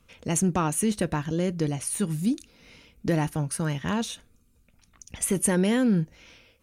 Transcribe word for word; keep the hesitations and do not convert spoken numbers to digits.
La semaine passée, je te parlais de la survie de la fonction R H. Cette semaine,